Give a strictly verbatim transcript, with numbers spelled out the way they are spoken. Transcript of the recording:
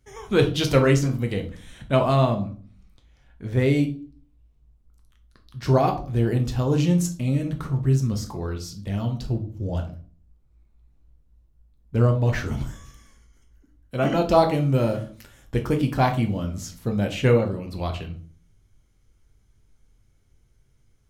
Just erase him from the game. No, um, they drop their intelligence and charisma scores down to one. They're a mushroom. And I'm not talking the the clicky clacky ones from that show everyone's watching.